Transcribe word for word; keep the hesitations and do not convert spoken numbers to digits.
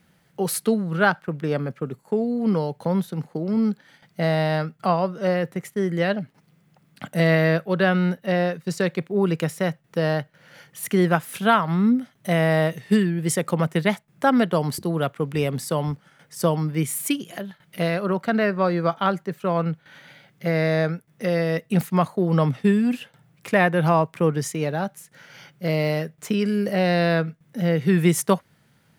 och stora problem med produktion och konsumtion eh, av eh, textilier. Eh, och den eh, försöker på olika sätt eh, skriva fram eh, hur vi ska komma till rätta med de stora problem som, som vi ser. Eh, och då kan det vara, ju vara allt ifrån eh, eh, information om hur kläder har producerats eh, till eh, hur vi stoppar